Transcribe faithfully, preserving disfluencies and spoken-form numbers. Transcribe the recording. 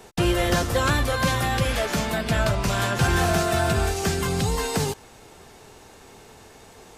Vívelo tanto que la vida es una nada más.